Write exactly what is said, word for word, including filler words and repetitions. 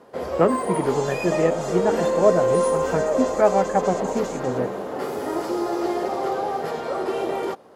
Sonstige Dokumente werden je nach Erfordernis und verfügbarer Kapazität übersetzt.